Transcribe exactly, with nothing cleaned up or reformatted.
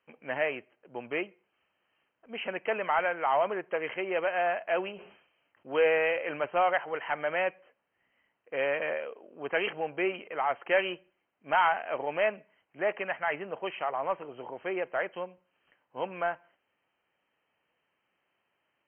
نهاية بومبي. مش هنتكلم على العوامل التاريخية بقى قوي والمسارح والحمامات وتاريخ بومبي العسكري مع الرومان، لكن احنا عايزين نخش على العناصر الزخرفية بتاعتهم. هم